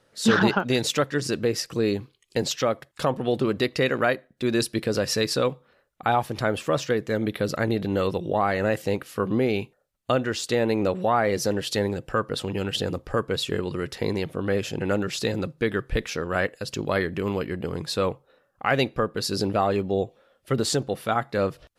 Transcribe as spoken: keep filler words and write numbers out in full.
So the, the instructors that basically instruct comparable to a dictator, right? Do this because I say so. I oftentimes frustrate them because I need to know the why. And I think for me, understanding the why is understanding the purpose. When you understand the purpose, you're able to retain the information and understand the bigger picture, right? As to why you're doing what you're doing. So I think purpose is invaluable for the simple fact of